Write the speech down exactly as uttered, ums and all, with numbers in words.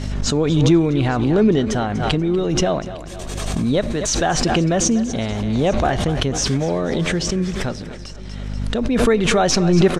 So what you do when you have limited time can be really telling. Yep, it's spastic and messy, and yep, I think it's more interesting because of it. Don't be afraid to try something different.